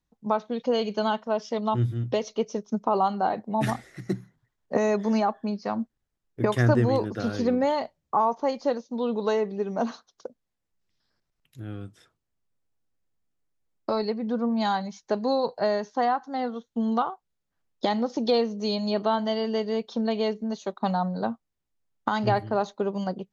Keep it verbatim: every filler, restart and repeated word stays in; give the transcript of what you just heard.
başka ülkelere giden Hı arkadaşlarımdan hı. batch getirtin falan derdim ama e, bunu yapmayacağım. Kendi Yoksa bu emeğine daha iyi olur. fikrimi altı ay içerisinde uygulayabilirim herhalde. Evet. Öyle bir durum yani işte. Bu e, seyahat mevzusunda yani nasıl gezdiğin ya da nereleri kimle gezdiğin de çok önemli. Hı Hangi hı. arkadaş grubunla